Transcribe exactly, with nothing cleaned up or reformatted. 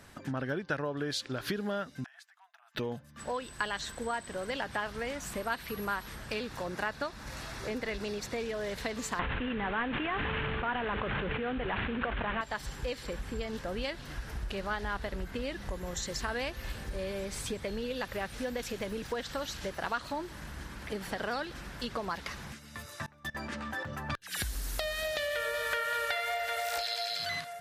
Margarita Robles, la firma de este contrato. Hoy a las cuatro de la tarde se va a firmar el contrato entre el Ministerio de Defensa y Navantia para la construcción de las cinco fragatas F ciento diez que van a permitir, como se sabe, eh, siete mil, la creación de siete mil puestos de trabajo en Ferrol y comarca.